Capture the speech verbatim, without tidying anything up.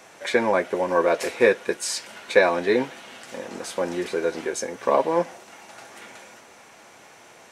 like the one we're about to hit that's challenging, and this one usually doesn't give us any problem.